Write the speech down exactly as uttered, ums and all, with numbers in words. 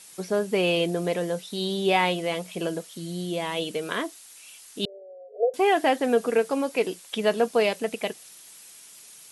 cursos de numerología y de angelología y demás. Y no sé, o sea, se me ocurrió como que quizás lo podía platicar